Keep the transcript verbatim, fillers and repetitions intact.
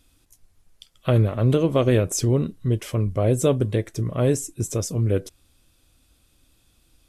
Eine andere Variation mit von Baiser bedecktem Eis ist das Omelett.